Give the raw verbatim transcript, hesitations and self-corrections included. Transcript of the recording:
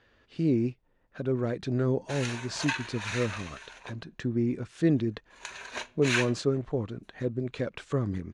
He had a right to know all the secrets of her heart, and to be offended when one so important had been kept from him.